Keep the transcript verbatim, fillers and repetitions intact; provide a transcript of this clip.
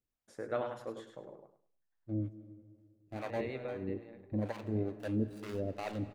بس ده ما حصلش طبعا. مم. انا برضو ايه بقى الدنيا انا كده؟ برضو كان نفسي اتعلم